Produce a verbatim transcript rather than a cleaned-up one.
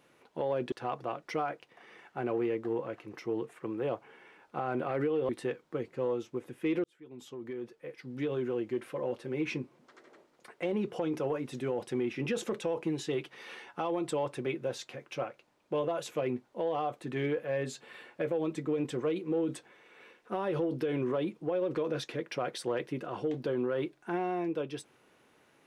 All I do is tap that track and away I go. I control it from there. And I really like it because with the faders feeling so good, it's really, really good for automation. Any point I wanted to do automation, just for talking's sake, I want to automate this kick track. Well, that's fine. All I have to do is, if I want to go into right mode, I hold down right. While I've got this kick track selected, I hold down right and I just